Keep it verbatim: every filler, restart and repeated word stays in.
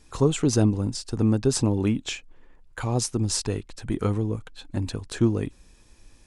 Close resemblance to the medicinal leech caused the mistake to be overlooked until too late.